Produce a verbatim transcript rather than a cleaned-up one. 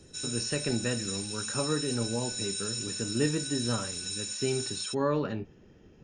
of the second bedroom were covered in a wallpaper with a livid design that seemed to swirl and